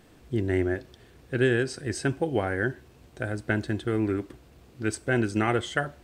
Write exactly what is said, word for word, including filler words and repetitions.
you name it. It is a simple wire that has bent into a loop. This bend is not a sharp